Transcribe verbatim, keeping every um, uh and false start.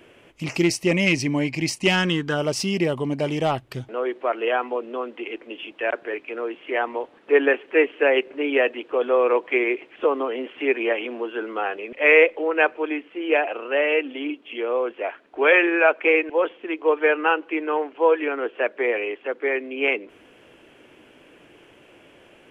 il cristianesimo e i cristiani dalla Siria come dall'Iraq? Noi parliamo non di etnicità perché noi siamo della stessa etnia di coloro che sono in Siria, i musulmani. È una polizia religiosa, quella che i vostri governanti non vogliono sapere, sapere niente.